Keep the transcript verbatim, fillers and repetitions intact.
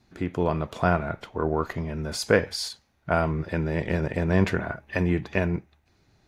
people on the planet were working in this space, um, in the in, in the internet, and you and